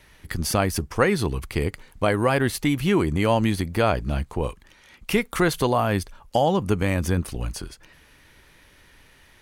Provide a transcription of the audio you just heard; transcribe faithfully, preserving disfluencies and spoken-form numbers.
Concise appraisal of Kick by writer Steve Huey in the AllMusic Guide, and I quote, "Kick crystallized all of the band's influences.